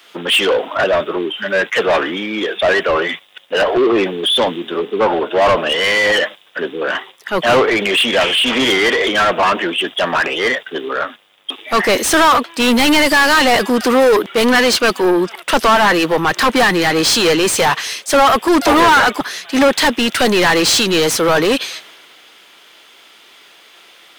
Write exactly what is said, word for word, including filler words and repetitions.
မရှိတော့အဲ့တော့သူတို့နည်းနည်းခက်သွားပြီစာရေးတော်လေးအဲ့အိုးအိမ်ကိုစွန့်ပြီးသူတို့သူ့ဘက်ကိုသွားတော့မယ်တဲ့အဲ့လိုပြောတာဟုတ်ကဲ့အဲ့အိမ်တွေရှိတာရှိသေးတယ်တဲ့အိမ်ကတော့ဘာမှမဖြစ်ဘူးကျန်ပါတယ်တဲ့အဲ့လိုပြောတာဟုတ်ကဲ့ဆိုတော့ဒီနိုင်ငံတကာကလည်းအခုသူတို့ဘင်္ဂလားဒေ့ရှ်ဘက်ကိုထွက်သွားတာတွေပေါ်မှာထောက်ပြနေတာတွေရှိရလေဆရာဆိုတော့အခုသူတို့ကဒီလိုထပ်ပြီးထွက်နေတာတွေရှိနေတယ်ဆိုတော့လေ